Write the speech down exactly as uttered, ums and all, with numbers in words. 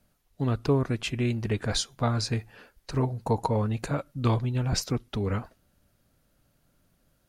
Una torre cilindrica su base tronco-conica domina la struttura.